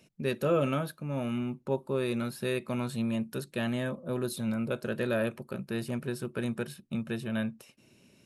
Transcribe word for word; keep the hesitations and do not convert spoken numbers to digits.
de todo, ¿no? Es como un poco de, no sé, de conocimientos que han ido evolucionando a través de la época, entonces siempre es súper impers- impresionante.